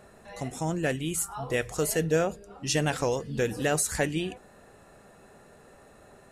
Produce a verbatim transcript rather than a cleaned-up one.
Comprendre la liste des procureurs généraux de l'Australie.